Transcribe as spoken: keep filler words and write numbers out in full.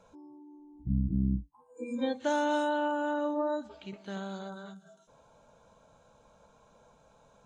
Tinatawag kita.